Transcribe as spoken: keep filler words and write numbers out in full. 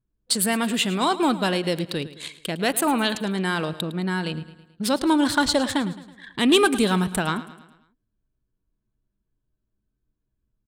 שזה משהו שמאוד מאוד בא לידי ביטוי, כי את בעצם אומרת למנהלות או מנהלים, זאת הממלכה שלכם. אני מגדירה מטרה,